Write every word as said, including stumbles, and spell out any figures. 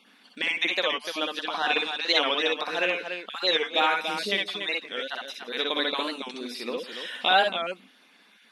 মেঘ দেখতে পাচ্ছিলাম যে পাহাড়ের মধ্যে আমাদের পাহাড়ের আমাদের গা ঘেঁষে একটু মেঘ যাচ্ছিল, এরকম একটা অনুভূতি হয়েছিল। আর